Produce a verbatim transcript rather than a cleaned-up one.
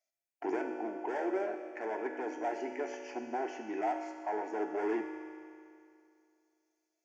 Podem concloure que les regles bàsiques són molt similars a les del voleibol.